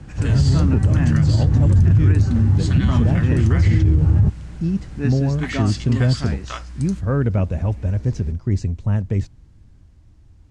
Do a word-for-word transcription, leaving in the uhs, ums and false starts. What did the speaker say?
The Son of Man had risen from the dead. Eat this more fruits and vegetables. You've heard about the health benefits of increasing plant-based